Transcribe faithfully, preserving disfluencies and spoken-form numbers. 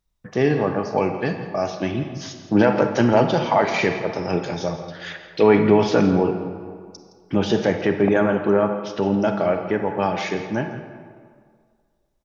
थे वाटरफॉल पे पास में ही। मुझे पत्थर मिला जो हार्ट शेप का था हल्का सा। तो एक दोस्त अनमोल, मैं उससे फैक्ट्री पे गया, मैंने पूरा स्टोन ना काट के प्रॉपर हार्ट शेप में